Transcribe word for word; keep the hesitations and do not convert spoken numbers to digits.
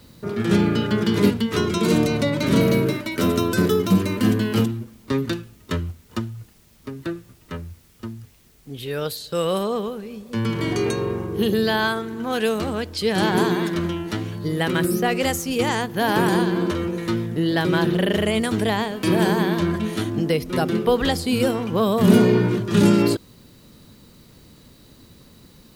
Yo soy la morocha, la más agraciada, la más renombrada de esta población.